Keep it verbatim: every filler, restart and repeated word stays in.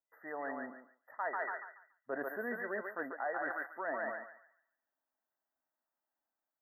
feeling tired. But as soon as you reach for the Irish Spring,